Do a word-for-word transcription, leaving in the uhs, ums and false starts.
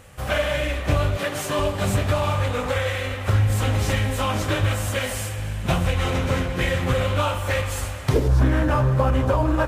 Hey, blood can smoke a cigar in the rain. Some shins are nemesis. Nothing on root beer will not fix. Cheer up, buddy, don't let